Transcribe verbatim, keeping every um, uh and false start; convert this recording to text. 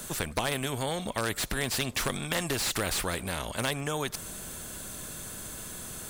and buy a new home are experiencing tremendous stress right now, and I know it's